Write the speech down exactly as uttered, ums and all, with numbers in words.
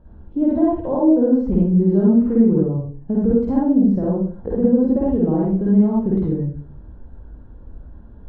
He had left all those things of his own free will, as though telling himself that there was a better life than they offered to him.